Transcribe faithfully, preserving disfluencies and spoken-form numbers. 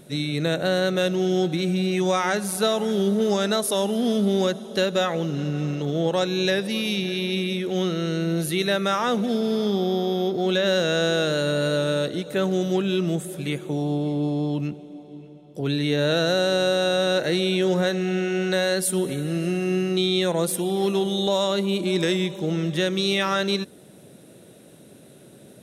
الذين آمنوا به وعزروه ونصروه واتبعوا النور الذي أنزل معه أولئك هم المفلحون قل يا أيها الناس إني رسول الله إليكم جميعا